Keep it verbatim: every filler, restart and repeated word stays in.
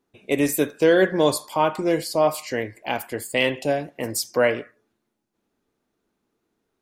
It is the third most popular soft drink after Fanta and Sprite.